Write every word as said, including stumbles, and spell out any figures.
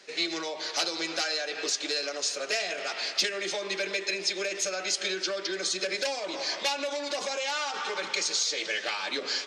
servivano ad aumentare le aree boschive della nostra terra, c'erano i fondi per mettere in sicurezza dal rischio idrogeologico i nostri territori, ma hanno voluto fare altro, perché se sei precario